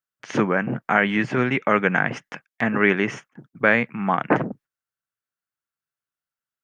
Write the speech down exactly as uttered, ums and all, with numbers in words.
Suban are usually organized and released by month.